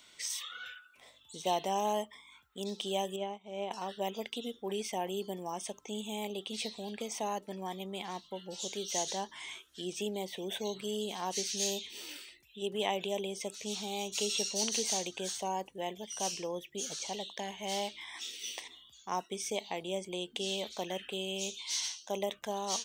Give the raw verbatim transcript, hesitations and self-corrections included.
ज़्यादा इन किया गया है। आप वेलवेट की भी पूरी साड़ी बनवा सकती हैं, लेकिन शिफॉन के साथ बनवाने में आपको बहुत ही ज़्यादा इजी महसूस होगी। आप इसमें ये भी आइडिया ले सकती हैं कि शिफॉन की साड़ी के साथ वेलवेट का ब्लाउज़ भी अच्छा लगता है। आप इससे आइडियाज़ लेके कलर के कलर का